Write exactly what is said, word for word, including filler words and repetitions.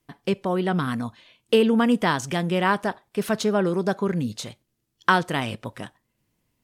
e poi la mano, e l'umanità sgangherata che faceva loro da cornice. Altra epoca.